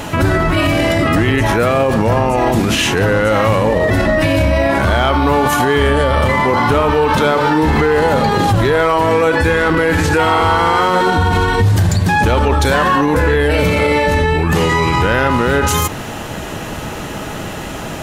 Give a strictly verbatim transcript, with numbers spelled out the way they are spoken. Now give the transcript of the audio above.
Reach up on the shelf. Have no fear, but double tap root beer. Get all the damage done. Double tap root beer. Will double the damage.